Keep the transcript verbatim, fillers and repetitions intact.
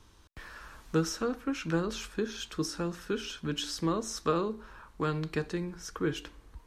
The selfish Welsh fish to sell fish which smells swell when getting squished.